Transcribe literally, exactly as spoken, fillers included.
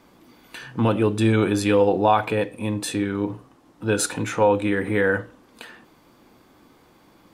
And what you'll do is you'll lock it into this control gear here.